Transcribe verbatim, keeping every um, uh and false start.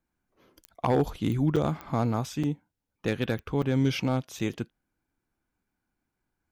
Auch Jehuda ha-Nasi, der Redaktor der Mischna, zählte